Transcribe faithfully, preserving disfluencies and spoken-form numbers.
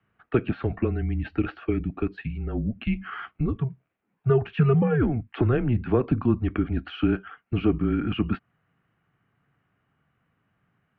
takie są plany Ministerstwa Edukacji i Nauki, no to nauczyciele mają co najmniej dwa tygodnie, pewnie trzy, żeby, żeby